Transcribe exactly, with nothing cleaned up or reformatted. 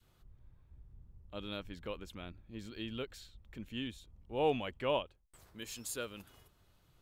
I don't know if he's got this, man. He's he looks confused. Oh my god. Mission seven.